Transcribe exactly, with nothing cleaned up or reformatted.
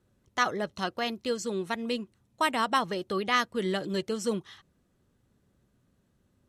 tạo lập thói quen tiêu dùng văn minh, qua đó bảo vệ tối đa quyền lợi người tiêu dùng.